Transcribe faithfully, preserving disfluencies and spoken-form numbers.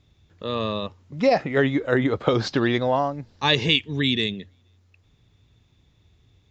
Uh, yeah, are you are you opposed to reading along? I hate reading.